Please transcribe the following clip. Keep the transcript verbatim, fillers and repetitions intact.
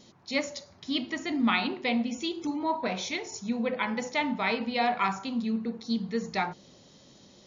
Just keep this in mind. When we see two more questions, you would understand why we are asking you to keep this done.